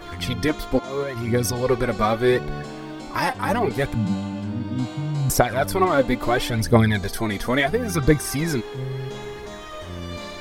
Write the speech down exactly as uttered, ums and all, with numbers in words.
She dips below it, he goes a little bit above it. I, I don't get the... So that's one of my big questions going into twenty twenty. I think this is a big season.